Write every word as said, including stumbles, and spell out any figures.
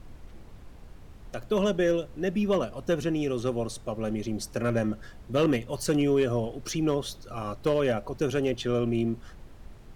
Tak tohle byl nebývale otevřený rozhovor s Pavlem Jiřím Strnadem. Velmi oceňuji jeho upřímnost a to, jak otevřeně čelil mým